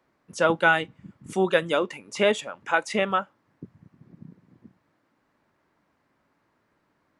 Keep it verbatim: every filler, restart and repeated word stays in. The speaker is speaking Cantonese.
長洲街附近有停車場泊車嗎